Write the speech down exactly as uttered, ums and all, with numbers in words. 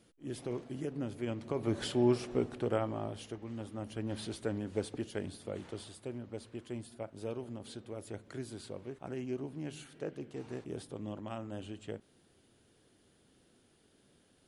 Jest to jedna z wyjątkowych służb, która ma szczególne znaczenie w systemie bezpieczeństwa i to w systemie bezpieczeństwa zarówno w sytuacjach kryzysowych, ale i również wtedy, kiedy jest to normalne życie.